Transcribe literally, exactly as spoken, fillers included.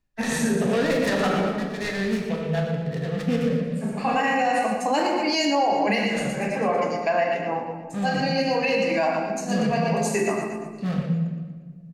そこでじゃあ守ってくれるいい子になってくれればいい。この間、その隣の家のオレンジさすがに取るわけにいかないけど、隣の家のオレンジがうちの庭に落ちてたの。うん。